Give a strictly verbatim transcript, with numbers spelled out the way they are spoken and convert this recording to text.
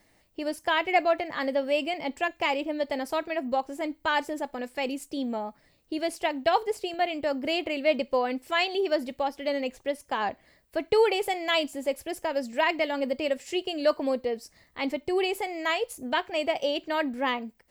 He was carted about in another wagon. A truck carried him with an assortment of boxes and parcels upon a ferry steamer. He was trucked off the steamer into a great railway depot, and finally he was deposited in an express car. For two days and nights, this express car was dragged along at the tail of shrieking locomotives, and for two days and nights, Buck neither ate nor drank.